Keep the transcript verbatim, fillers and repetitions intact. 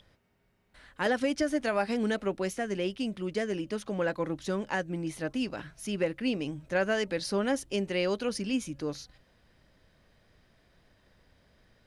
A la fecha se trabaja en una propuesta de ley que incluya delitos como la corrupción administrativa, cibercrimen, trata de personas, entre otros ilícitos.